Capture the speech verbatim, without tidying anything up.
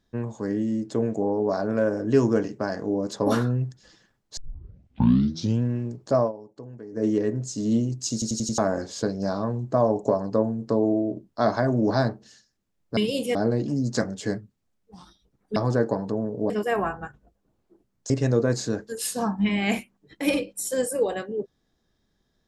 嗯回中国玩了六个礼拜，我从北京到东北的延吉、齐齐齐齐尔、沈阳，到广东都啊，还有武汉，每一天玩了一整圈。然后在广东玩，都在玩嘛，一天都在吃。很爽哎、欸，哎，吃是我的目